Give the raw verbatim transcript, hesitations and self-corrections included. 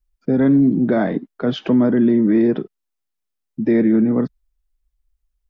Serengai customarily wear their universal